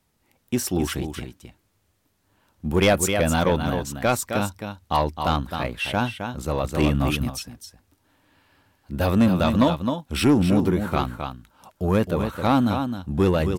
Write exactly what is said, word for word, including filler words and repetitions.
и слушайте. Бурятская народная сказка «Алтан-Хайша. Золотые ножницы». Давным-давно жил мудрый хан. У этого хана был один